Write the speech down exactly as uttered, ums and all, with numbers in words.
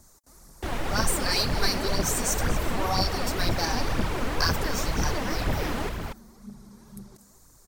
Last night, my little sister crawled into my bed after she had a nightmare.